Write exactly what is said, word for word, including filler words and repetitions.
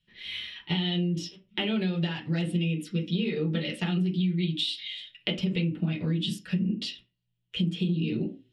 And I don't know if that resonates with you, but it sounds like you reached a tipping point where you just couldn't continue